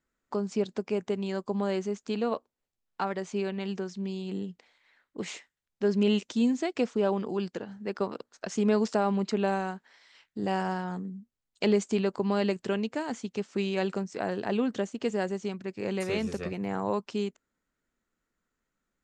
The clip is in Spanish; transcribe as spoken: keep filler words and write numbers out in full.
concierto que he tenido como de ese estilo habrá sido en el dos mil, ush, dos mil quince, que fui a un ultra. De co- así me gustaba mucho la, la, mm, el estilo como de electrónica, así que fui al, conci- al, al ultra, así que se hace siempre que el Sí, sí, evento, sí. que viene a Okid.